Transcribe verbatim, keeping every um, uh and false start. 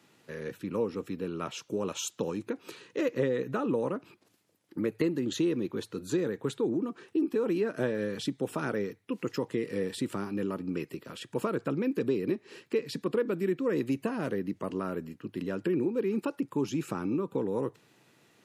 eh, filosofi della scuola stoica, e eh, da allora, mettendo insieme questo zero e questo uno, in teoria eh, si può fare tutto ciò che eh, si fa nell'aritmetica. Si può fare talmente bene che si potrebbe addirittura evitare di parlare di tutti gli altri numeri, e infatti così fanno coloro